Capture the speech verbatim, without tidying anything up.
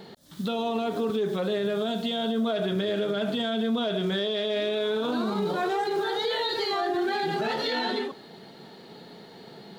Dans la cour du palais, le vingt et un du mois de mai, le vingt et un du mois de mai.